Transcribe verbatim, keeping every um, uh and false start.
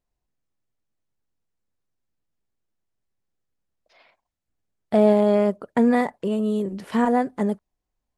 آه انا يعني فعلا انا